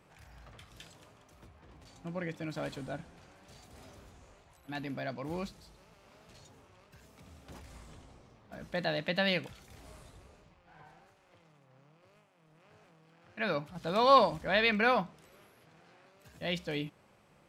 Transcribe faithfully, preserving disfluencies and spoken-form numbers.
No porque este no sabe chutar. Me da tiempo a ir a por boost. A ver, pétate, pétate, Diego. Hasta luego, que vaya bien, bro. Y ahí estoy.